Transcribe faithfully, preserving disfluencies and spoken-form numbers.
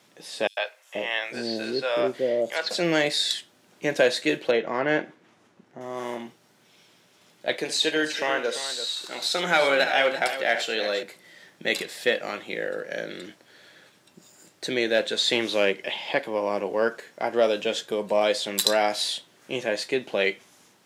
set, and this mm, is uh, you know, it's a nice anti-skid plate on it. Um, I considered trying to you know, somehow I would have to actually like make it fit on here, and to me that just seems like a heck of a lot of work. I'd rather just go buy some brass anti-skid plate